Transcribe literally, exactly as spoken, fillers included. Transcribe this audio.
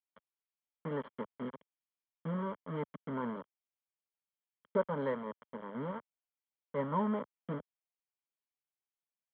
Ποιο τον λέμε, ε, εννοούμε